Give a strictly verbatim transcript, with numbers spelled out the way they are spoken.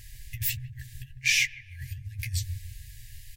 If you are unsure of a link is